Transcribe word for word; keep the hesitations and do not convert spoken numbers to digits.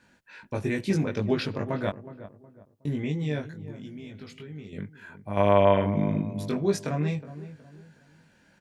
Патриотизм- это больше пропаганда. Тем не менее, как бы имеем то, что имеем. Ам, с другой стороны